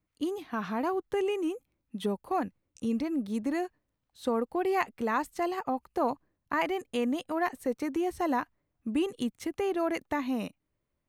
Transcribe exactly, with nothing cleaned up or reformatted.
ᱤᱧ ᱦᱟᱦᱟᱲᱟ ᱩᱛᱟᱹᱨ ᱞᱤᱱᱟᱹᱧ ᱡᱚᱠᱷᱚᱱ ᱤᱧᱨᱮᱱ ᱜᱤᱫᱽᱨᱟᱹ ᱥᱚᱲᱠᱚ ᱨᱮᱭᱟᱜ ᱠᱞᱟᱥ ᱪᱟᱞᱟᱜ ᱚᱠᱛᱚ ᱟᱡᱨᱮᱱ ᱮᱱᱮᱪ ᱚᱲᱟᱜ ᱥᱮᱪᱮᱫᱤᱭᱟᱹ ᱥᱟᱞᱟᱜ ᱵᱤᱱ ᱤᱪᱪᱷᱟᱹᱛᱮᱭ ᱨᱚᱲ ᱮᱫ ᱛᱟᱦᱮᱸ ᱾